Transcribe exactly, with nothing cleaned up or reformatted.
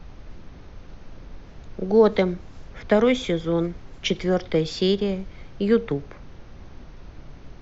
готэм второй сезон четвертая серия ютуб